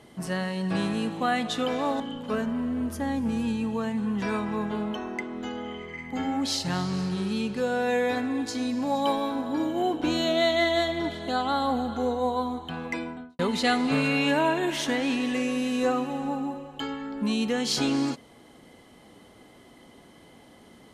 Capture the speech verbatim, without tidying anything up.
在你怀中，困在你温柔，不想一个人寂寞无边漂泊，就像鱼儿水里游，你的心